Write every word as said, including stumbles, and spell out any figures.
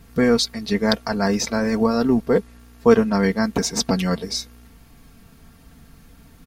Los primeros europeos en llegar a la isla de Guadalupe fueron navegantes españoles.